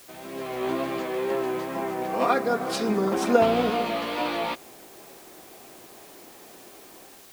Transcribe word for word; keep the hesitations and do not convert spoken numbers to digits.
Oh, I got too much love.